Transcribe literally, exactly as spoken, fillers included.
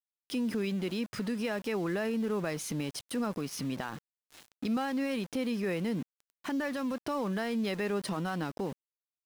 바뀐 교인들이 부득이하게 온라인으로 말씀에 집중하고 있습니다. 임마누엘 이태리 교회는 한 달 전부터 온라인 예배로 전환하고